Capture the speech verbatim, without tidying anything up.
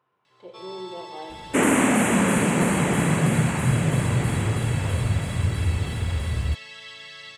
der Innenbereich.